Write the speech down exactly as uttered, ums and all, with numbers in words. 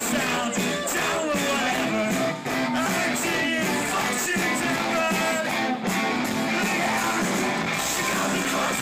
sound, down with whatever. Energy and function timber. Yeah, she got me close.